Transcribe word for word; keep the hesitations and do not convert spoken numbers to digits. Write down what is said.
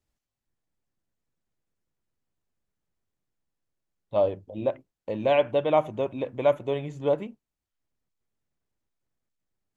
طيب الل- اللاعب ده بيلعب في الدوري بيلعب في الدوري الانجليزي دلوقتي؟